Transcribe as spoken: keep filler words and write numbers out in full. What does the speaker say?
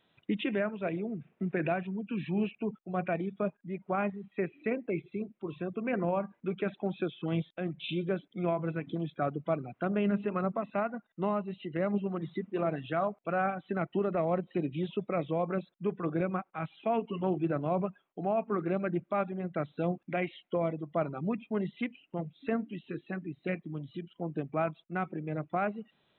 E tivemos aí um, um pedágio muito justo, uma tarifa de quase sessenta e cinco por cento menor do que as concessões antigas em obras aqui no estado do Paraná. Também na semana passada, nós estivemos no município de Laranjal para a assinatura da hora de serviço para as obras do programa Asfalto Novo Vida Nova, o maior programa de pavimentação da história do Paraná. Muitos municípios, são cento e sessenta e sete municípios contemplados na primeira fase,